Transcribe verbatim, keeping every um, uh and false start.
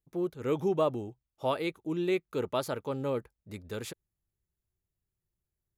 पूत रघू बाबू हो एक उल्लेख करपासारको नट, दिग्दर्शक